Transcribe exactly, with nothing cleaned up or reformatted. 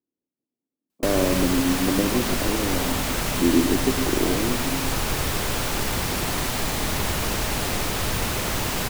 Ờ, mình mình đang có tải là địa điểm tổ chức của